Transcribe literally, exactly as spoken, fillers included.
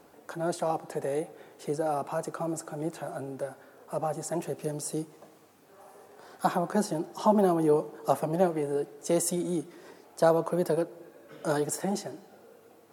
Canal Shop today. He's an Apache Commons committer and uh, Apache Sentry P M C. I have a question. How many of you are familiar with J C E, Java Creator uh, extension?